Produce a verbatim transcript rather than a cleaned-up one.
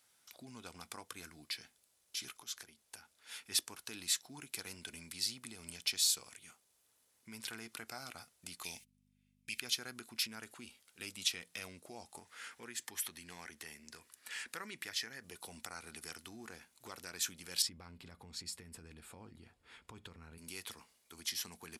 ciascuno da una propria luce, circoscritta, e sportelli scuri che rendono invisibile ogni accessorio. Mentre lei prepara, dico: mi piacerebbe cucinare qui. Lei dice: è un cuoco? Ho risposto di no ridendo. Però mi piacerebbe comprare le verdure, guardare sui diversi banchi la consistenza delle foglie, poi tornare indietro dove ci sono quelle